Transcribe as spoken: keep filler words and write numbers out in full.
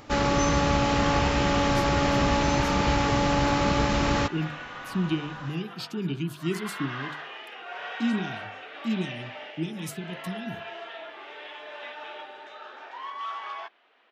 Und zu der neunten Stunde rief Jesus laut: Eli, Eli, lama sabachthani?